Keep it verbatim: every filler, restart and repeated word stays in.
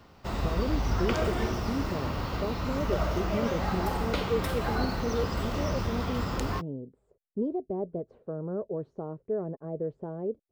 Following three-second contact, Buckhead is seeking this method is designed for your ever-evolving sleep needs. Need a bed that's firmer or softer on either side?